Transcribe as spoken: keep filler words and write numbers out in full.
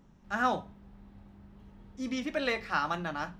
อ้าวอีบีที่เป็นเลขามันนะนะ